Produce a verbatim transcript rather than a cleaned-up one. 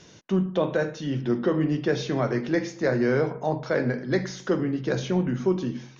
Toute tentative de communication avec l'extérieur entraîne l'excommunication du fautif.